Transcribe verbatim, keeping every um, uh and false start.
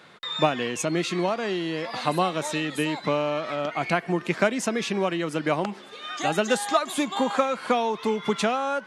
بله سمې شینواری هماغسې دی په اټاک موډ کې ښکاري. سمې شینواری یو ځل بیا هم دا ځل د سلاګ سویپ کوښښ او توپ اوچت